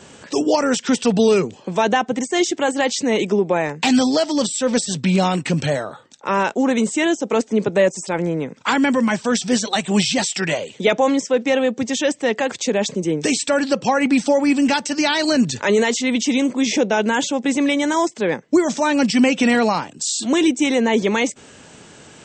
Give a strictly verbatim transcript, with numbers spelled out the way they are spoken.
The water is crystal blue. Вода потрясающе прозрачная и голубая. And the level of service is beyond compare. А уровень сервиса просто не поддается сравнению. I remember my first visit like it was yesterday. Я помню свое первое путешествие как вчерашний день. They started the party before we even got to the island. Они начали вечеринку еще до нашего приземления на острове. We were flying on Jamaican Airlines. Мы летели на ямайский